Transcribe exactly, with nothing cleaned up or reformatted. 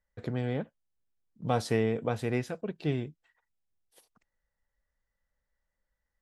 que me vea, va a ser, va a ser esa porque